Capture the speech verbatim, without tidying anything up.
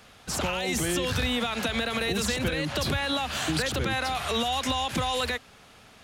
eins zu drei, während wir am Reden sind. Reto Pella, Reto Pella lässt prallen gegen